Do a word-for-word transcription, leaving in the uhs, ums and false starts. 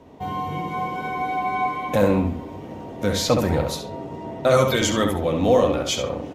And there's something else. I hope there's room for one more on that shuttle.